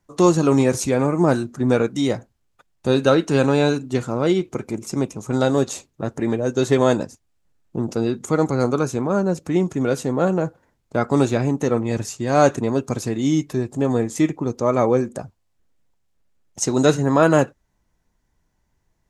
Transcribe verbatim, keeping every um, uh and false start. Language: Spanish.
todos a la universidad normal el primer día. Entonces David todavía no había llegado ahí porque él se metió fue en la noche, las primeras dos semanas. Entonces fueron pasando las semanas, prim, primera semana, ya conocía gente de la universidad, teníamos parceritos, ya teníamos el círculo, toda la vuelta. Segunda semana,